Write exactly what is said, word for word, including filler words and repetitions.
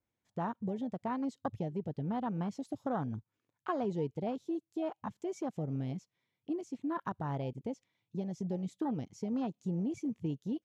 Αυτά μπορείς να τα κάνεις οποιαδήποτε μέρα μέσα στο χρόνο. Αλλά η ζωή τρέχει και αυτές οι αφορμές είναι συχνά απαραίτητες για να συντονιστούμε σε μια κοινή συνθήκη